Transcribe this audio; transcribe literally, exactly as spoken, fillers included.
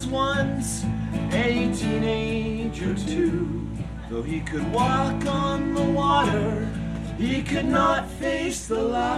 once a teenager too. Though he could walk on the water, he could not face the light.